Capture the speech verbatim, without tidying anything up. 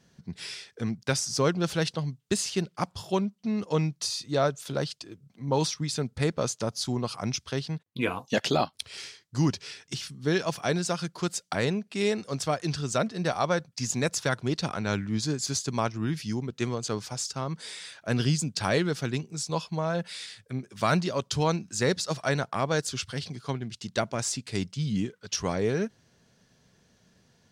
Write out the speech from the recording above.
Das sollten wir vielleicht noch ein bisschen abrunden und ja, vielleicht Most Recent Papers dazu noch ansprechen. Ja. Ja, klar. Gut, ich will auf eine Sache kurz eingehen, und zwar interessant in der Arbeit, diese Netzwerk-Meta-Analyse, Systematic Review, mit dem wir uns ja befasst haben, ein Riesenteil, wir verlinken es nochmal, waren die Autoren selbst auf eine Arbeit zu sprechen gekommen, nämlich die D A B A C K D Trial.